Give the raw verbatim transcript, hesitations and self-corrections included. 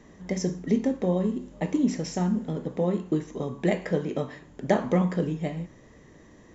There's a little boy I think is her son err the boy with a black curly err dark brown curly hair